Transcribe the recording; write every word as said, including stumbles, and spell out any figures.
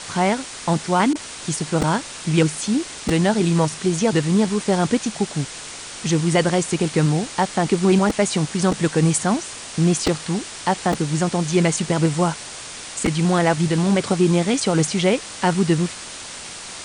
frère, Antoine, qui se fera, lui aussi, l'honneur et l'immense plaisir de venir vous faire un petit coucou. Je vous adresse ces quelques mots, afin que vous et moi fassions plus ample connaissance, mais surtout, afin que vous entendiez ma superbe voix. C'est du moins l'avis de mon maître vénéré sur le sujet, à vous de vous